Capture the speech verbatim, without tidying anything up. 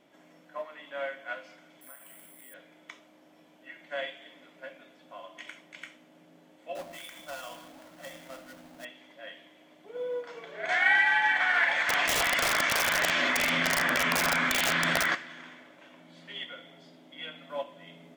commonly known as Maccabean U K Independence Party, fourteen thousand eight hundred eighty-eight. Stevens, Ian Rodney,